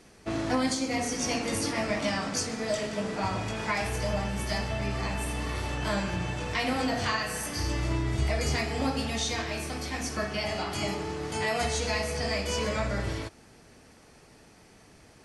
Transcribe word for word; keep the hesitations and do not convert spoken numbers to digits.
I want you guys to take this time right now to really think about Christ and what He's done for you guys. Um, I know in the past, every time I sometimes forget about Him. And I want you guys tonight to remember